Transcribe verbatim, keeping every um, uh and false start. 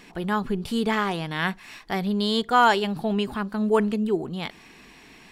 ไปนอกพื้นที่ได้อะนะแต่ทีนี้ก็ยังคงมีความกังวลกันอยู่เนี่ย